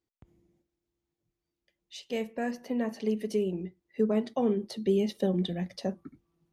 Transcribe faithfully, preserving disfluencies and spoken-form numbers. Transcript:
She gave birth to Nathalie Vadim, who went on to be a film director.